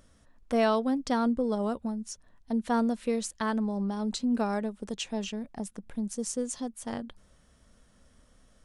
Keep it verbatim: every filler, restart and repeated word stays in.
They all went down below at once, and found the fierce animal mounting guard over the treasure as the princesses had said.